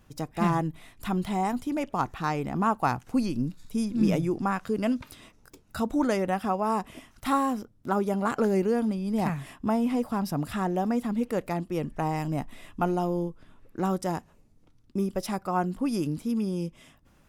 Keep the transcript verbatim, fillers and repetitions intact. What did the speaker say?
จากการทำแท้งที่ไม่ปลอดภัยเนี่ยมากกว่าผู้หญิงที่มีอายุมากขึ้นนั้นเขาพูดเลยนะคะว่าถ้าเรายังละเลยเรื่องนี้เนี่ยไม่ให้ความสำคัญแล้วไม่ทำให้เกิดการเปลี่ยนแปลงเนี่ยมันเราเราจะมีประชากรผู้หญิงที่มี